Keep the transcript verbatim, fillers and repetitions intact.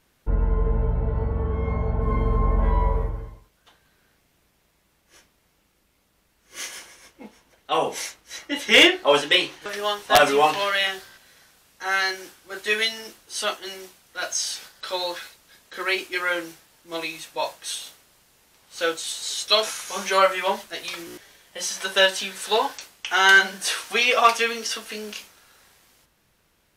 Oh. It's him. Oh, is it me? Everyone, Hi everyone. Here, and we're doing something that's called Create Your Own Molly's Box. So it's stuff. Bonjour everyone. That you. This is the thirteenth floor, and we are doing something